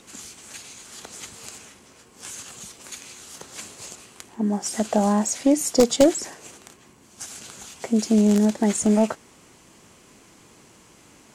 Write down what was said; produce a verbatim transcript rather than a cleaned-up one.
Almost at the last few stitches. Continuing with my single